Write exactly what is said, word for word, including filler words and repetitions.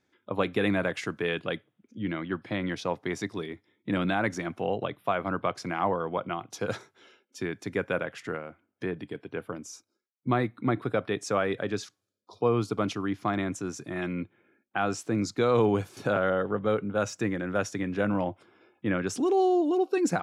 of like getting that extra bid, like, you know, you're paying yourself basically, you know, in that example, like five hundred bucks an hour or whatnot to, to, to get that extra bid, to get the difference. My, my quick update. So I, I just closed a bunch of refinances, and as things go with uh, remote investing and investing in general, you know, just little, little things happen.